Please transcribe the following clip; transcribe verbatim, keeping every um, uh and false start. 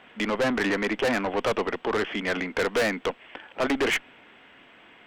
di novembre gli americani hanno votato per porre fine all'intervento. La leadership